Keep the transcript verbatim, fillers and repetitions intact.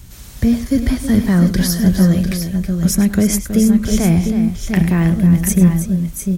Beth fydd pethau fel dros y Nadolig os nag oes dim lle ar gael yn y tŷ?